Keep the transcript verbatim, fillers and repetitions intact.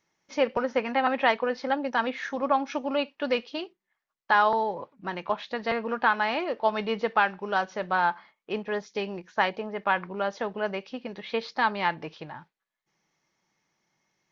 এরপরে second time আমি try করেছিলাম, কিন্তু আমি শুরুর অংশগুলো একটু দেখি, তাও মানে কষ্টের জায়গাগুলো টানায়, কমেডির যে পার্ট গুলো আছে বা ইন্টারেস্টিং এক্সাইটিং যে পার্ট গুলো আছে ওগুলো দেখি, কিন্তু শেষটা আমি আর দেখি না।